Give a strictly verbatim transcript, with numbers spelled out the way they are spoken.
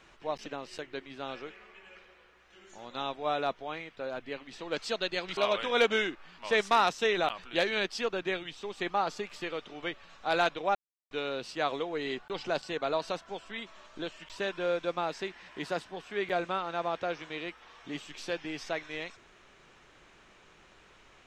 passer dans le cercle de mise en jeu. On envoie à la pointe à Desruisseaux. Le tir de Desruisseaux. Ah, le retour oui. et le but. Bon, c'est Massé, là. Il y a eu un tir de Desruisseaux. C'est Massé qui s'est retrouvé à la droite de Ciarlot et touche la cible. Alors, ça se poursuit, le succès de, de Massé. Et ça se poursuit également en avantage numérique, les succès des Saguenayens.